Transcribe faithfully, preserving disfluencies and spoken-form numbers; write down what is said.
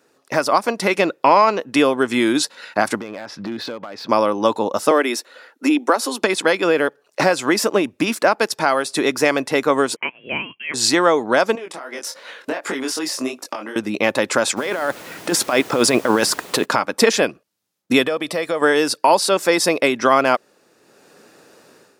has often taken on deal reviews after being asked to do so by smaller local authorities, the Brussels-based regulator has recently beefed up its powers to examine takeovers zero revenue targets that previously sneaked under the antitrust radar despite posing a risk to competition. The Adobe takeover is also facing a drawn-out